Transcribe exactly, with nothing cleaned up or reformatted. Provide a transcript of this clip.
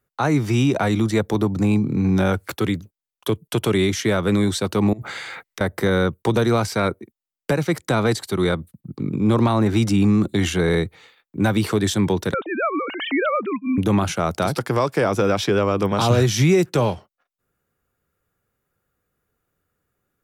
aj vy, aj ľudia podobní, ktorí to, toto riešia a venujú sa tomu, tak podarila sa perfektná vec, ktorú ja normálne vidím, že na východe som bol teraz domaša a tak. To také veľké jazdá, šedavá domaša. Ale žije to.